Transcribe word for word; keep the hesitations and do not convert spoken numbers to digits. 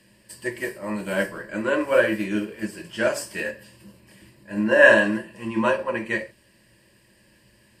stick it on the diaper. And then what I do is adjust it. And then, and you might want to get